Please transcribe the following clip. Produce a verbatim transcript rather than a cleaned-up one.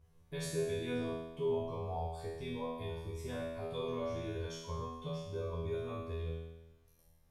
Este periodo tuvo como objetivo enjuiciar a todos los líderes corruptos del gobierno anterior.